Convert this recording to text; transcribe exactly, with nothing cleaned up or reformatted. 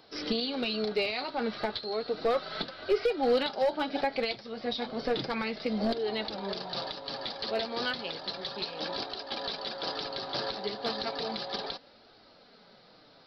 O meinho dela, pra não ficar torto o corpo. E segura, ou põe fita crepe se você achar que você vai ficar mais segura, né? Pra não... Agora a mão na reta, porque... Às vezes pode ficar com...